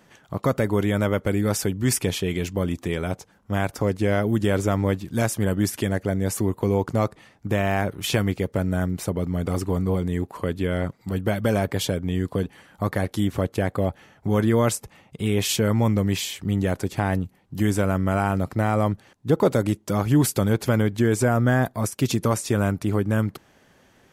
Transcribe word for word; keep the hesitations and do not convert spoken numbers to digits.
A kategória neve pedig az, hogy büszkeség és balítélet, mert hogy úgy érzem, hogy lesz mire büszkének lenni a szurkolóknak, de semmiképpen nem szabad majd azt gondolniuk, hogy, vagy be, belelkesedniük, hogy akár kihívhatják a Warriors-t, és mondom is mindjárt, hogy hány győzelemmel állnak nálam. Gyakorlatilag itt a Houston ötvenöt győzelme, az kicsit azt jelenti, hogy nem